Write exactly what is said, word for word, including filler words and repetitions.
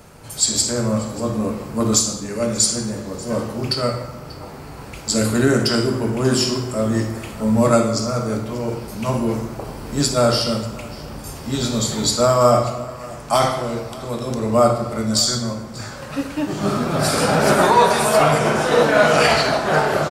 sistema vodosnabdjevanja srednjeg platoa Kuča. Zahvaljujem Čedu Popoviću, ali on mora da zna da je to mnogo izdašan iznos sredstava, ako je to dobro vati preneseno.